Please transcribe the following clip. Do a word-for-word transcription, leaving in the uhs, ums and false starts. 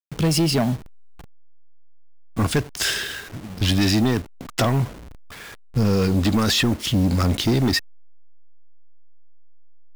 précision. En fait, j'ai désigné tant euh, une dimension qui manquait, mais